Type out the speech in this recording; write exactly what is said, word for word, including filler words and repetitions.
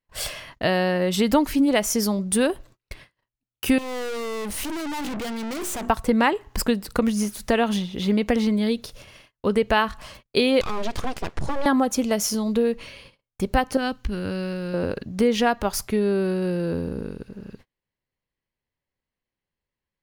Euh, j'ai donc fini la saison deux, que finalement j'ai bien aimé. Ça partait mal, parce que comme je disais tout à l'heure, j'aimais pas le générique au départ. Et euh, j'ai trouvé que la première moitié de la saison deux n'était pas top. Euh, déjà parce que...